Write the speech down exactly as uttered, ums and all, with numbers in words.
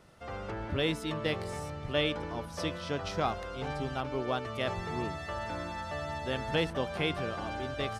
Place index plate of signature chalk into number one gap groove. Then place locator of index